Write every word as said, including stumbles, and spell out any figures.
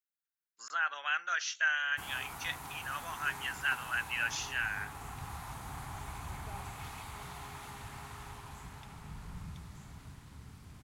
زدوبند داشتن یا اینکه اینا با هم یه زدوبندی داشتن؟